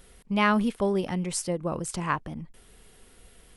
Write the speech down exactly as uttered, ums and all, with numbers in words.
Now he fully understood what was to happen.